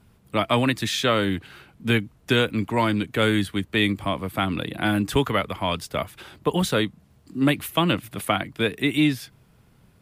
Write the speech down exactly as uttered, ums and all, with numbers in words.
Like, I wanted to show the dirt and grime that goes with being part of a family and talk about the hard stuff, but also make fun of the fact that it is